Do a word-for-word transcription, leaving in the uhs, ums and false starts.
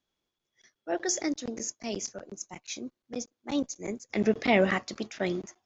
Workers entering the space for inspection, maintenance and repair had to be trained.